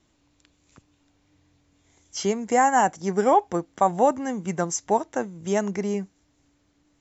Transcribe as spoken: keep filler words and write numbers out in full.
чемпионат европы по водным видам спорта в венгрии